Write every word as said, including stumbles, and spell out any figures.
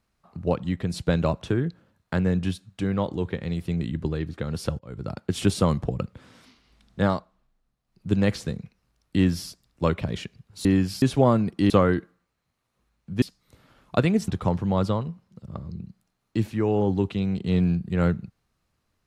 what you can spend up to, and then just do not look at anything that you believe is going to sell over that. It's just so important. Now, the next thing is location. Is this one is so this I think it's to compromise on. Um, if you're looking in, you know,